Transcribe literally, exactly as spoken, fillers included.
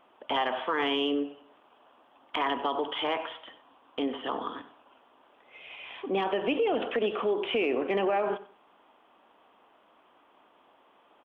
add a frame, add a bubble text, and so on. Now the video is pretty cool too. We're going to go over